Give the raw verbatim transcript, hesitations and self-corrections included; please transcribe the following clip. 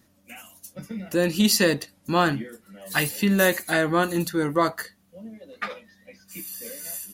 Then he said, "Man, I feel like I ran into a rock."